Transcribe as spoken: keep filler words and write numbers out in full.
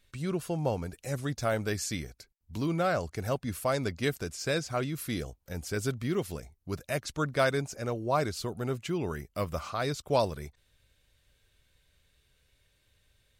beautiful moment every time they see it. Blue Nile can help you find the gift that says how you feel and says it beautifully, with expert guidance and a wide assortment of jewelry of the highest quality.